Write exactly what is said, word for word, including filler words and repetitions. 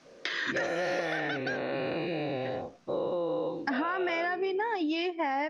हाँ मेरा भी ना ये है,